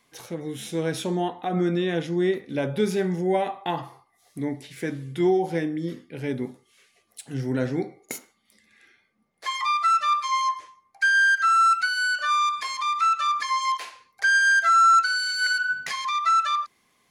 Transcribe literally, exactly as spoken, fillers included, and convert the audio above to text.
vous serez sûrement amené à jouer la deuxième voix A, donc qui fait Do, Ré, Mi, Ré, Do. Je vous la joue.